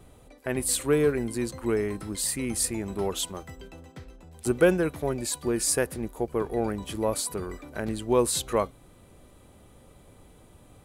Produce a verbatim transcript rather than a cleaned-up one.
and it's rare in this grade with C A C endorsement. The Bender coin displays satiny copper orange luster and is well struck.